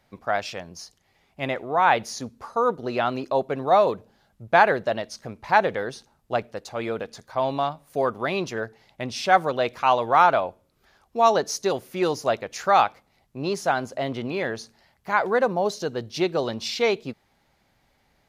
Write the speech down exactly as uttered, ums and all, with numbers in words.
impressions, and it rides superbly on the open road, better than its competitors like the Toyota Tacoma, Ford Ranger, and Chevrolet Colorado. While it still feels like a truck, Nissan's engineers got rid of most of the jiggle and shake you